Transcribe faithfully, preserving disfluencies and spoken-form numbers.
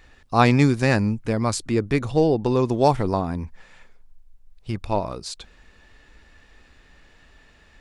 I knew then there must be a big hole below the water line. He paused.